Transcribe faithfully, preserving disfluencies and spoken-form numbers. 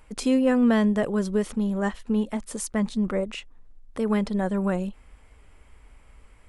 The two young men that was with me left me at Suspension Bridge. They went another way.